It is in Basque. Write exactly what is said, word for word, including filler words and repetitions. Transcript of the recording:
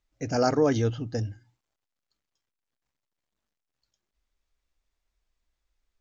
eta larrua jo zuten.